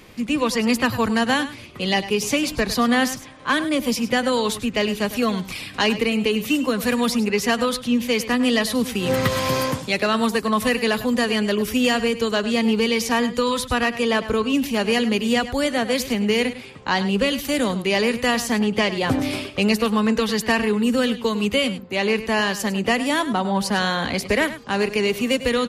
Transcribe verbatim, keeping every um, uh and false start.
Positivos en esta jornada en la que seis personas han necesitado hospitalización. Hay treinta y cinco enfermos ingresados, quince están en las U C I. Y acabamos de conocer que la Junta de Andalucía ve todavía niveles altos para que la provincia de Almería pueda descender al nivel cero de alerta sanitaria. En estos momentos está reunido el Comité de Alerta Sanitaria. Vamos a esperar a ver qué decide, pero